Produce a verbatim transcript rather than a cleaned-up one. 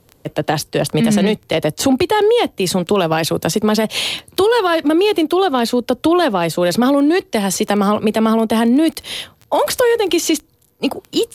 että tästä työstä, mitä mm-hmm. sä nyt teet. Että sun pitää miettiä sun tulevaisuutta. Sitten mä, se, tuleva, mä mietin tulevaisuutta tulevaisuudessa. Mä haluan nyt tehdä sitä, mä haluan, mitä mä haluan tehdä nyt. Onko toi jotenkin siis niin kuin it,